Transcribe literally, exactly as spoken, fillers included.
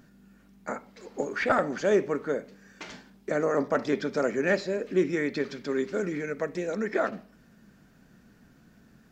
Ah, au char, vous savez, pour que... Et alors on partait toute la jeunesse, les vieux étaient tout au feu, les jeunes partaient dans le char.